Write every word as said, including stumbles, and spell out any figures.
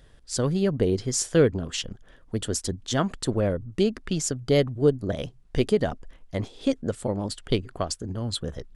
So he obeyed his third notion, which was to jump to where a big piece of dead wood lay, pick it up, and hit the foremost pig across the nose with it.